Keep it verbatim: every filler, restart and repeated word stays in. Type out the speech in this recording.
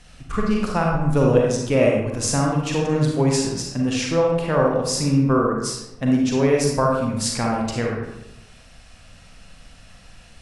Pretty Clapham Villa is gay with the sound of children's voices and the shrill carol of singing birds and the joyous barking of Skye Terrier.